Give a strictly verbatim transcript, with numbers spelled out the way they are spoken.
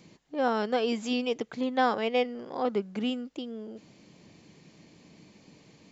ya not easy need to clean up and then all the green thing